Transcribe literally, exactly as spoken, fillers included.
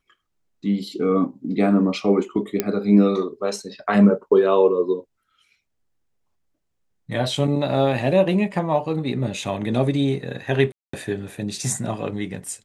die ich äh, gerne mal schaue. Ich gucke Herr der Ringe, weiß nicht, einmal pro Jahr oder so. Ja, schon, äh, Herr der Ringe kann man auch irgendwie immer schauen. Genau wie die äh, Harry Potter-Filme, finde ich. Die sind auch irgendwie ganz